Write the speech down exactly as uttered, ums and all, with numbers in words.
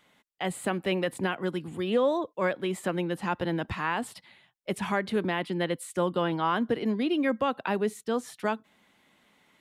as something that's not really real, or at least something that's happened in the past. It's hard to imagine that it's still going on. But in reading your book, I was still struck